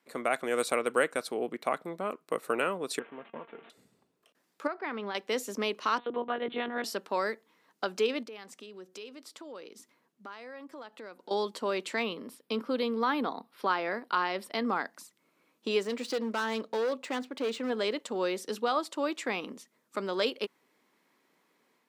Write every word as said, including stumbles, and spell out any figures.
come back on the other side of the break. That's what we'll be talking about. But for now, let's hear from our sponsors. Programming like this is made possible by the generous support of David Dansky with David's Toys, buyer and collector of old toy trains, including Lionel, Flyer, Ives, and Marks. He is interested in buying old transportation-related toys as well as toy trains from the late eighties.